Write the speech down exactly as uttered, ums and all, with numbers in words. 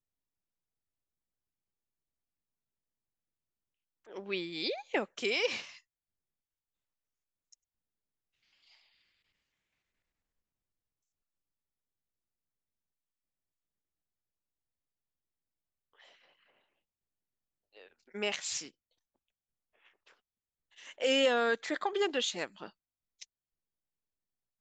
Oui, ok. Merci. Et euh, tu as combien de chèvres?